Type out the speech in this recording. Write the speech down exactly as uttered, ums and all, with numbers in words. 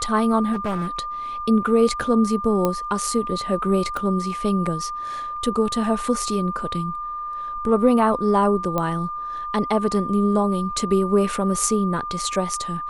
tying on her bonnet, in great clumsy bows as suited her great clumsy fingers, to go to her fustian cutting, blubbering out loud the while, and evidently longing to be away from a scene that distressed her,